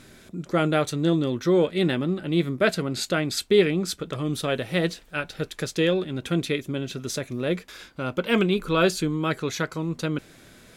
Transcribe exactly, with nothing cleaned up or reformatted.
ground out a nil nil draw in Emmen, and even better when Stijn Spearings put the home side ahead at Het Kasteel in the twenty-eighth minute of the second leg. Uh, but Emmen equalised through Michael Chacon ten minutes.